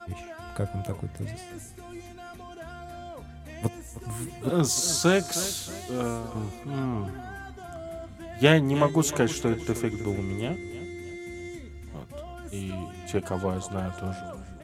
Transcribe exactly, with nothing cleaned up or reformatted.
Как вам такой тезис? Вот, вот, секс... Э, э, я не могу сказать, что этот эффект был у меня. Вот. И те, кого я знаю, тоже